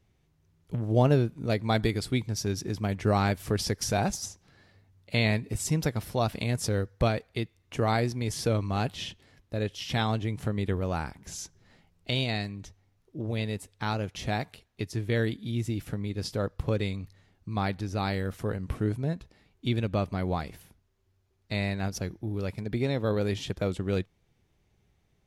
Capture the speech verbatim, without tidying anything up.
one of like my biggest weaknesses is my drive for success. And it seems like a fluff answer, but it drives me so much that it's challenging for me to relax. And when it's out of check, it's very easy for me to start putting my desire for improvement even above my wife. And I was like, ooh, like in the beginning of our relationship, that was a really